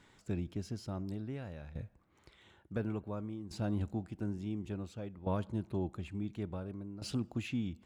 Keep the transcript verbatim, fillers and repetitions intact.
اس طریقے سے سامنے لے آیا ہے۔ بین الاقوامی انسانی حقوق کی تنظیم جینوسائیڈ واچ نے تو کشمیر کے بارے میں نسل کشی